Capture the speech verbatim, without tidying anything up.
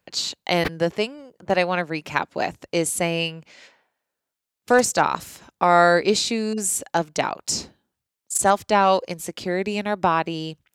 much. And the thing that I want to recap with is saying, first off, our issues of doubt, self-doubt, insecurity in our body,